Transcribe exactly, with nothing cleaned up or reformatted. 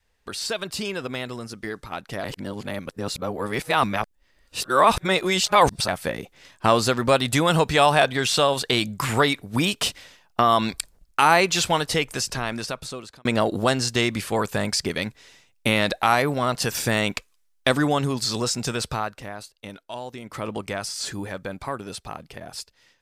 Number seventeen of the Mandolins of Beer podcast. Nils name this about where we found map. How's everybody doing? Hope you all had yourselves a great week. Um, I just want to take this time. This episode is coming out Wednesday before Thanksgiving, and I want to thank everyone who's listened to this podcast and all the incredible guests who have been part of this podcast.